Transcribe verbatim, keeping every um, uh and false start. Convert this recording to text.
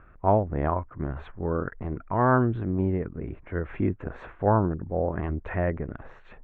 All the alchemists were in arms immediately to refute this formidable antagonist.